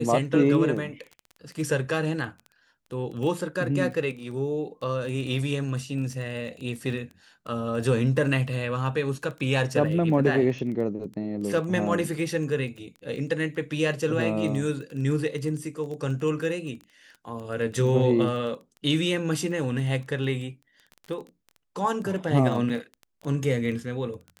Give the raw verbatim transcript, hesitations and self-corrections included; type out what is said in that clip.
बात तो सेंट्रल यही है। गवर्नमेंट की सरकार है ना, तो वो सरकार क्या हम्म। करेगी, वो अ, ये ईवीएम मशीन्स है, ये फिर अ, जो इंटरनेट है वहां पे उसका पीआर सब में चलाएगी, पता है। मॉडिफिकेशन कर देते हैं ये सब लोग, में हाँ। मॉडिफिकेशन करेगी, इंटरनेट पे पीआर चलवाएगी, हाँ न्यूज न्यूज एजेंसी को वो कंट्रोल करेगी, और जो वही। ईवीएम मशीन है उन्हें हैक कर लेगी। तो कौन कर पाएगा हाँ, उन्हें, उनके अगेंस्ट में, बोलो।